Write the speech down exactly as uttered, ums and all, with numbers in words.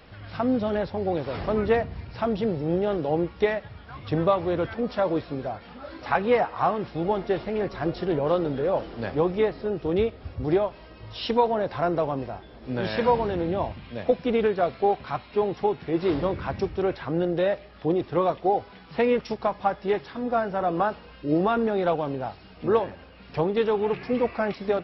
삼 선에 성공해서 현재 삼십육 년 넘게 짐바브웨를 통치하고 있습니다. 자기의 구십이 번째 생일 잔치를 열었는데요. 네. 여기에 쓴 돈이 무려 십억 원에 달한다고 합니다. 네. 이 십억 원에는요, 네. 코끼리를 잡고 각종 소, 돼지 이런 가축들을 잡는데 돈이 들어갔고 생일 축하 파티에 참가한 사람만 오만 명이라고 합니다. 물론 네. 경제적으로 풍족한 시대였